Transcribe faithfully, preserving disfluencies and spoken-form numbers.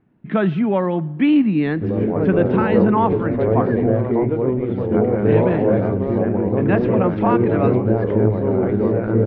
because you are obedient to the tithes and offerings part. Amen. And that's what I'm talking about.